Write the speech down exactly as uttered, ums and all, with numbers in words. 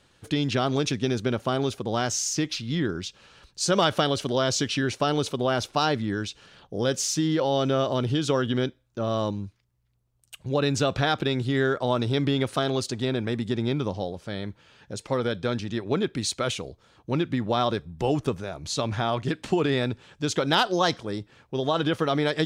John Lynch, again, has been a finalist for the last six years. Semi-finalist for the last six years, finalist for the last five years. Let's see on uh, on his argument um, what ends up happening here on him being a finalist again and maybe getting into the Hall of Fame as part of that Dungy deal. Wouldn't it be special? Wouldn't it be wild if both of them somehow get put in? This got not likely with a lot of different. I mean, I,